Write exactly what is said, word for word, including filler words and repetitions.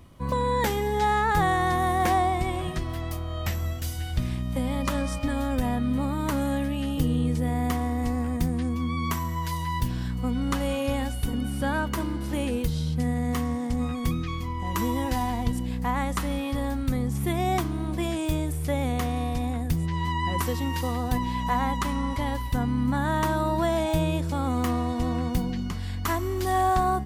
Searching for, I think I found my way home. I know